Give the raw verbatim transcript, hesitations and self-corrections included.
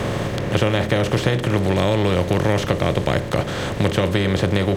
Ja se on ehkä joskus seitsemänkymmentäluvulla ollut joku roskakaatopaikka, mutta se on viimeiset niinku